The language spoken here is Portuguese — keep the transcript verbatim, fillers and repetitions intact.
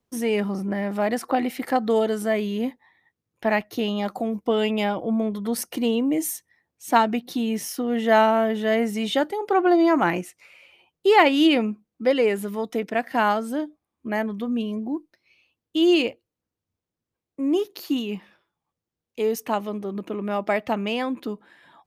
erros, né, várias qualificadoras aí, para quem acompanha o mundo dos crimes, sabe que isso já já existe, já tem um probleminha a mais. E aí, beleza, voltei para casa, né, no domingo, e ni que eu estava andando pelo meu apartamento,